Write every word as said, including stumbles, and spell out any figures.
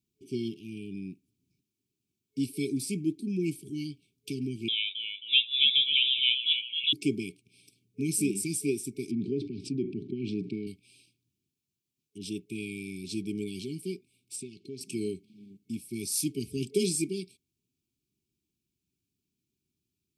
que, euh, il fait aussi beaucoup moins froid qu'à Montréal, au Québec. Moi, c'est, ça, c'est, c'était une grosse partie de pourquoi j'étais, j'étais, j'ai déménagé, en fait. C'est à cause que il fait super froid. Toi, je sais pas,